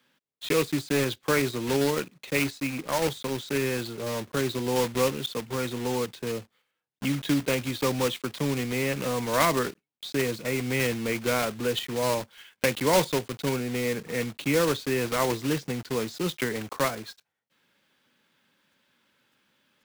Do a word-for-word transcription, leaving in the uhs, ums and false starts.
Chelsea says, praise the Lord. Casey also says, um, praise the Lord, brothers. So praise the Lord to you too. Thank you so much for tuning in. Um, Robert says, amen. May God bless you all. Thank you also for tuning in. And Kiara says, I was listening to a sister in Christ.